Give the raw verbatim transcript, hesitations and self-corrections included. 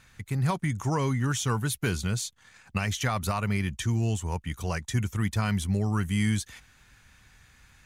It can help you grow your service business. Nice Jobs automated tools will help you collect two to three times more reviews.